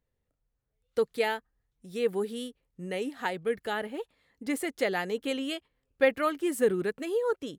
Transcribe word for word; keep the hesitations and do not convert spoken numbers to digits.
تو کیا یہ وہی نئی ہائبرڈ کار ہے جسے چلانے کے لیے پٹرول کی ضرورت نہیں ہوتی؟